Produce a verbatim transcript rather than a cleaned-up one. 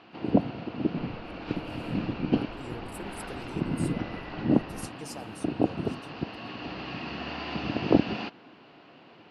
Ihrem fünften Lebensjahr hatte sie Gesangsunterricht.